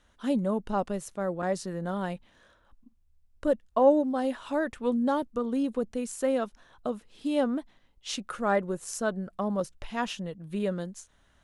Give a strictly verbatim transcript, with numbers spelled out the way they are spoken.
I know Papa is far wiser than I. But, oh, my heart will not believe what they say of, of him," she cried with sudden, almost passionate vehemence.